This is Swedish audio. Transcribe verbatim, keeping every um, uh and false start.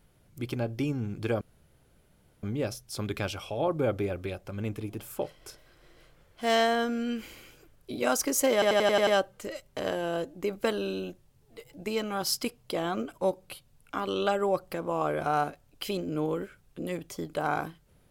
Vilken är din drömgäst som du kanske har börjat bearbeta men inte riktigt fått? Um, jag skulle säga att uh, det är väl det är några stycken och alla råkar vara kvinnor, nutida